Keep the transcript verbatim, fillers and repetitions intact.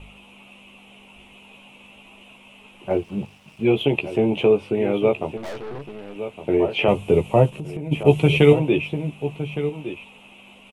Yani diyorsun ki senin çalıştığın yer zaten farklı. Hani şartları farklı senin. O taşeron değişti. O taşeron değişti.